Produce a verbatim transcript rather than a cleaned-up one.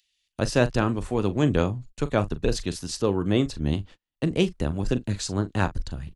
I sat down before the window, took out the biscuits that still remained to me, and ate them with an excellent appetite.